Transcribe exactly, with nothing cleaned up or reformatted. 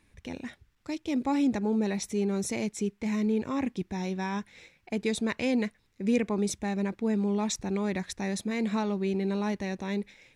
hetkellä. Kaikkein pahinta mun mielestä siinä on se, että siitä tehdään niin arkipäivää, että jos mä en virpomispäivänä pue mun lasta noidaksi, tai jos mä en Halloweenina laita jotain